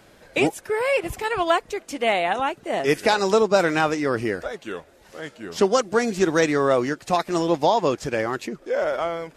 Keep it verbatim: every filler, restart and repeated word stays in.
It's great. It's kind of electric today. I like this. It's gotten a little better now that you're here. Thank you. Thank you. So what brings you to Radio Row? You're talking a little Volvo today, aren't you? Yeah, um,